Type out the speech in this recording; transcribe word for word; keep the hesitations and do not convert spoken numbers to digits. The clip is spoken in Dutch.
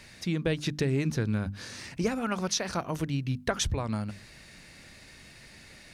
Die een beetje te hinten. Jij wou nog wat zeggen over die, die taxplannen.